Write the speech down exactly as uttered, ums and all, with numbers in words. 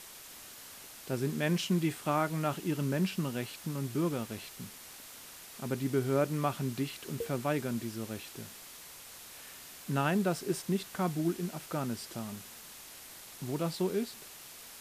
Da sind Menschen, die fragen nach ihren Menschenrechten und Bürgerrechten. Aber die Behörden machen dicht und verweigern diese Rechte. Nein, das ist nicht Kabul in Afghanistan. Wo das so ist?